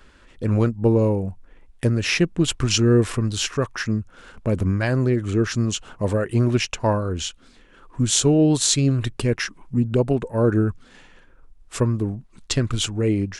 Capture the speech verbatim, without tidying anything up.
and went below, and the ship was preserved from destruction by the manly exertions of our English tars, whose souls seemed to catch redoubled ardor from the tempest's rage.